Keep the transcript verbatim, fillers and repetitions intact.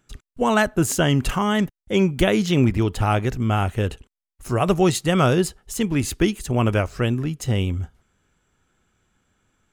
while at the same time engaging with your target market. For other voice demos, simply speak to one of our friendly team.